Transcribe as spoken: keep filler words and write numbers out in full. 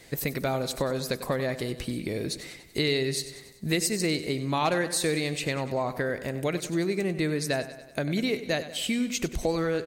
to think about as far as the cardiac A P goes is this is a, a moderate sodium channel blocker, and what it's really going to do is that immediate, that huge depolar,